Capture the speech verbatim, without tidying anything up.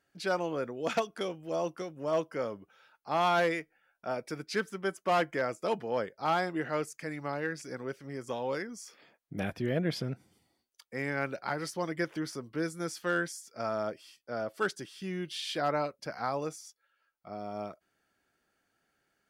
Gentlemen, welcome, welcome, welcome. I, uh, to the Chips and Bits podcast. Oh boy, I am your host, Kenny Myers, and with me as always, Matthew Anderson. And I just want to get through some business first. Uh, uh, first, a huge shout out to Alice. Uh,